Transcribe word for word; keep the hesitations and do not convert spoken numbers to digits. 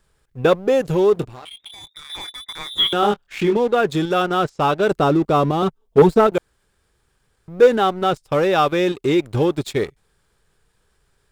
ડબ્બે ધોધ ભારતના શિમોગા જિલ્લાના સાગર તાલુકામાં હોસાગડ્ડે નામના સ્થળે આવેલ એક ધોધ છે.